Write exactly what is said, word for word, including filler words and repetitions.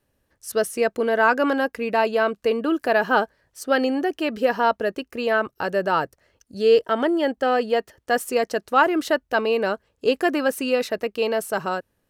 स्वस्य पुनरागमन क्रीडायां तेण्डुल्करः स्वनिन्दकेभ्यः प्रतिक्रियाम् अददात्, ये अमन्यन्त यत् तस्य चत्वारिंशत् तमेन एकदिवसीय शतकेन सह